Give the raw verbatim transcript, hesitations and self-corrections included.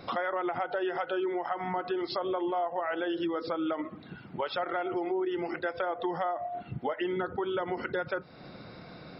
خير الهدي هدي محمد صلى الله عليه وسلم وشر الأمور محدثاتها وإن كل محدثة